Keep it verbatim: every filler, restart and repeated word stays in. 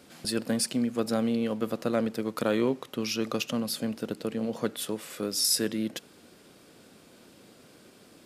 z jordańskimi władzami, obywatelami tego kraju, którzy goszczą na swoim terytorium uchodźców z Syrii.